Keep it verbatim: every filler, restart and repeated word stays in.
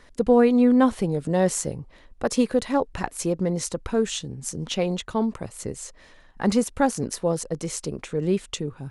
The boy knew nothing of nursing, but he could help Patsy administer potions and change compresses, and his presence was a distinct relief to her.